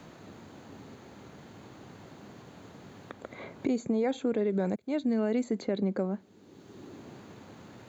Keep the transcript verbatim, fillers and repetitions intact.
песня я шура ребенок нежный лариса черникова